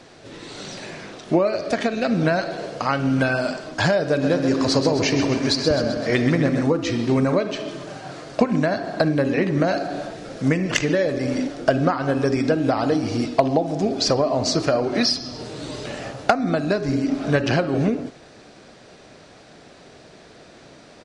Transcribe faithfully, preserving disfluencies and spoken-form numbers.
وتكلمنا عن هذا الذي قصده شيخ الإسلام، علمنا من وجه دون وجه. قلنا أن العلم من خلال المعنى الذي دل عليه اللفظ سواء صفة أو اسم. أما الذي نجهله